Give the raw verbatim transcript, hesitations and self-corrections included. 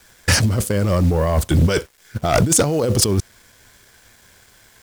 my fan on more often. But uh, this whole episode is